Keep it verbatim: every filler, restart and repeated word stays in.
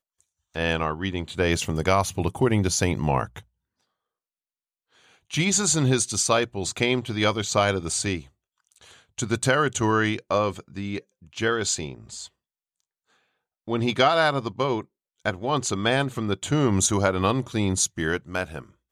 And our reading today is from the Gospel according to Saint Mark. Jesus and his disciples came to the other side of the sea, to the territory of the Gerasenes. When he got out of the boat, at once a man from the tombs who had an unclean spirit met him.